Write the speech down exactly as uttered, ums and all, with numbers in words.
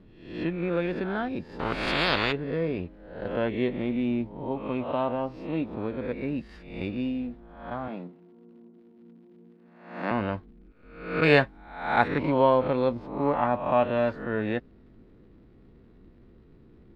Like I said, night. Hey, if I get maybe hopefully five hours of sleep, wake up at eight, maybe nine. I don't know. But yeah, I thank you all for the love and support. I apologize for yeah.